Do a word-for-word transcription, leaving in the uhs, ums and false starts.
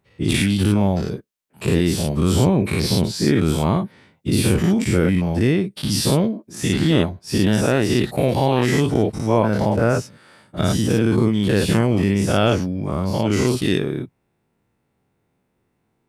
et tu lui demandes quel est son besoin ou quels sont ses besoins, et surtout, tu vas lui demander qui sont ses clients. C'est bien ça, et comprendre les choses pour pouvoir mettre en place un système de communication ou des messages ou un genre de choses qui est